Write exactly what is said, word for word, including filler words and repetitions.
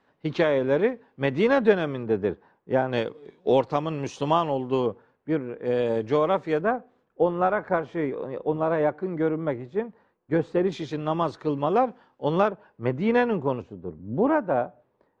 hikayeleri Medine dönemindedir. Yani ortamın Müslüman olduğu bir e, coğrafyada onlara karşı, onlara yakın görünmek için, gösteriş için namaz kılmalar, onlar Medine'nin konusudur. Burada